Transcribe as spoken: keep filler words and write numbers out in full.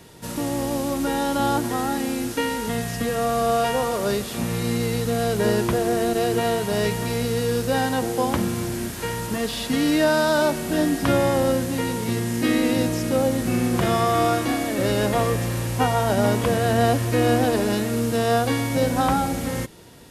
Mashiach ben David sitzt dort an der Haut, hat er in der Hand.